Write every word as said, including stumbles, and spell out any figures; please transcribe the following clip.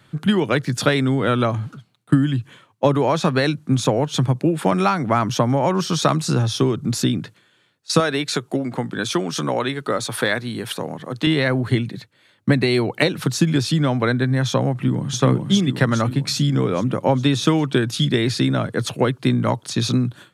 bliver rigtig træ nu, eller kølig, og du også har valgt en sort, som har brug for en lang, varm sommer, og du så samtidig har sået den sent, så er det ikke så god en kombination, så når det ikke at gøre sig færdig i efteråret, og det er uheldigt. Men det er jo alt for tidligt at sige noget om, hvordan den her sommer bliver, så bliver, egentlig kan man nok bliver. ikke sige noget om det. Om det er så ti dage senere, jeg tror ikke, det er nok til sådan